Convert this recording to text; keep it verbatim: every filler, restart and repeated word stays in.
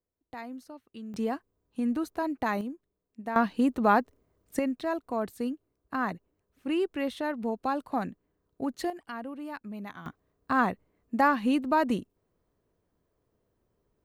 Times of India, Hindustan time, the ᱦᱤᱛᱵᱟᱫ, central ᱠᱚᱨᱥᱤᱝ R free pressure Bhopal ᱠᱷᱚᱱ ᱩᱪᱷᱟᱹᱱ ᱟᱹᱨᱩ ᱨᱮᱭᱟᱜ ᱢᱮᱱᱟᱜᱼᱟ ᱟᱨ ᱫᱟ ᱦᱤᱛᱵᱟᱫᱤ